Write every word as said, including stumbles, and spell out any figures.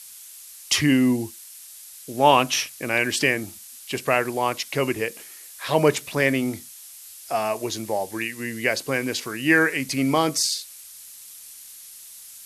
to launch, and I understand just prior to launch, COVID hit. How much planning uh, was involved? Were you, were you guys planning this for a year, eighteen months?